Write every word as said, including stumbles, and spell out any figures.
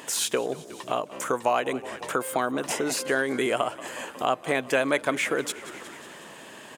still uh, providing performances during the uh, uh, pandemic. I'm sure it's